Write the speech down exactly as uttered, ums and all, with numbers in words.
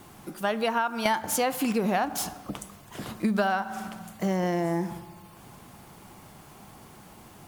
weil wir haben ja sehr viel gehört über äh,